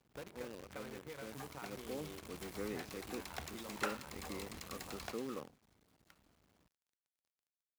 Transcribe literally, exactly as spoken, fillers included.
Tadi kan kalau dia rasa lupa Singapore was a very excited to see them again after so long.